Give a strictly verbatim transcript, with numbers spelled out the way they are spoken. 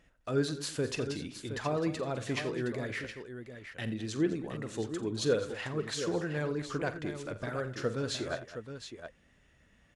owes its fertility entirely to artificial irrigation, and it is really wonderful to observe how extraordinarily productive a barren traversiate